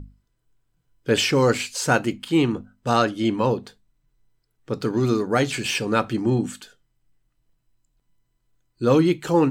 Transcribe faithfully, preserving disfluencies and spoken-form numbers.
V'shorosh tzadikim bal yimod, but the root of the righteous shall not be moved. Lo yikon